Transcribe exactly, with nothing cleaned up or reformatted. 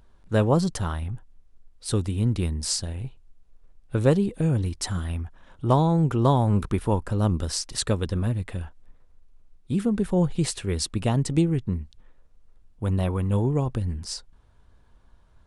There was a time, so the Indians say, a very early time, long, long before Columbus discovered America, even before histories began to be written, when there were no robins.